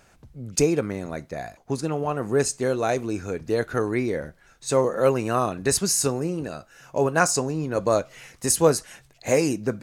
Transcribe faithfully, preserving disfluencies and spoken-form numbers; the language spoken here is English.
date a man like that? Who's going to want to risk their livelihood, their career so early on? This was Selena. Oh, not Selena, but this was, hey, the